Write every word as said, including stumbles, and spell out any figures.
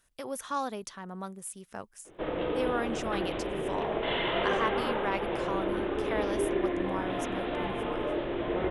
It was holiday time among the sea folks. They were enjoying it to the full. A happy, ragged colony, careless of what the morrows might bring forth.